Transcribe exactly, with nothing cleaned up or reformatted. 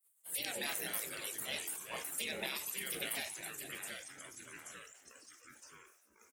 Viel mehr Sensibilität und viel mehr Aktivität.